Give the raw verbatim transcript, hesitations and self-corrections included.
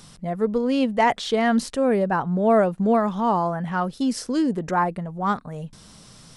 Never believed that sham story about More of More Hall and how he slew the Dragon of Wantley.